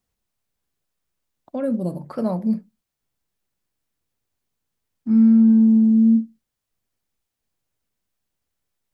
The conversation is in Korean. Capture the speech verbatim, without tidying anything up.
허리보다 더 크다고? 음,